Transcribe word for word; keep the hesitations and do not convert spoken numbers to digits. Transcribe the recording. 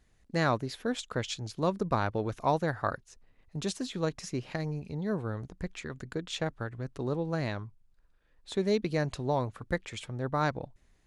Now, these first Christians loved the Bible with all their hearts, and just as you like to see hanging in your room the picture of the Good Shepherd with the little lamb, so they began to long for pictures from their Bible.